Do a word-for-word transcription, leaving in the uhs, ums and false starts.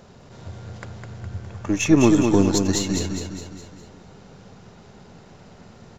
включи музыку Анастасия.